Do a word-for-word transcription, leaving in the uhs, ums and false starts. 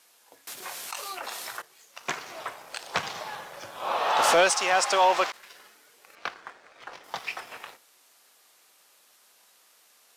First he has to over